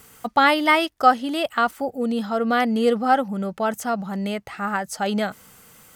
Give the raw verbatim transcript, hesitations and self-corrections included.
तपाईँलाई कहिले आफू उनीहरूमा निर्भर हुनुपर्छ भन्ने थाहा छैन।